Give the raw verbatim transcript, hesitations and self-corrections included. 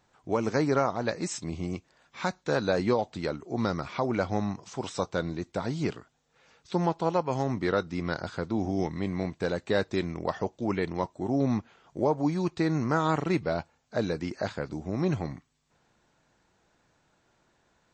والغيرة على اسمه حتى لا يعطي الأمم حولهم فرصة للتعيير، ثم طالبهم برد ما أخذوه من ممتلكات وحقول وكروم وبيوت مع الربا الذي أخذوه منهم.